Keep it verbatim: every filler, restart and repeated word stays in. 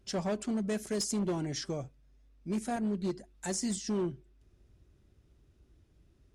بچه هاتون رو بفرستین دانشگاه. میفرمودید عزیز جون.